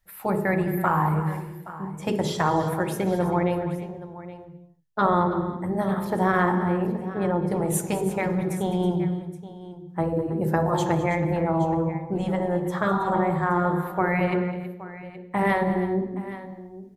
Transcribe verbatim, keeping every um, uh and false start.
four thirty-five, take a shower first thing in the morning. Um, and then after that, I, you know, do my skincare routine. I, if I wash my hair, you know, leave it in the towel that I have for it. And, and